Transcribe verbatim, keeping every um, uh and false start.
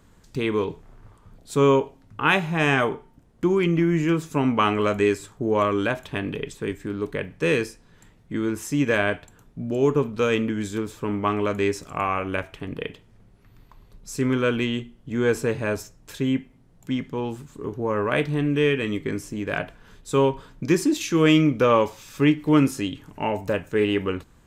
table. So I have two individuals from Bangladesh who are left-handed. So if you look at this, you will see that both of the individuals from Bangladesh are left-handed. Similarly, U S A has three people who are right-handed, and you can see that. So this is showing the frequency of that variable.